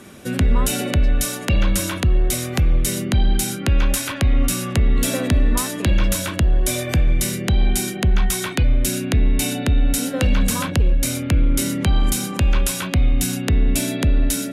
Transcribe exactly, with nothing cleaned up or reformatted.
Market. E-learning market. E-learning market.